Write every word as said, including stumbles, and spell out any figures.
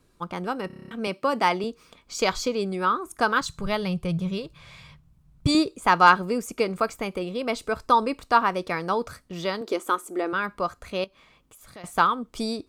Mon Canva ne me permet pas d'aller chercher les nuances, comment je pourrais l'intégrer. Puis, ça va arriver aussi qu'une fois que c'est intégré, bien, je peux retomber plus tard avec un autre jeune qui a sensiblement un portrait qui se ressemble, puis